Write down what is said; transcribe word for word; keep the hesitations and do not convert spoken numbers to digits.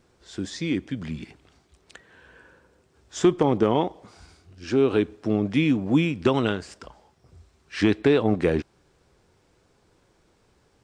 ceci est publié. Cependant, je répondis oui dans l'instant. J'étais engagé.